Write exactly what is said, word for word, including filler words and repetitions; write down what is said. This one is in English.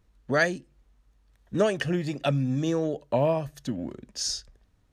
right? Not including a meal afterwards.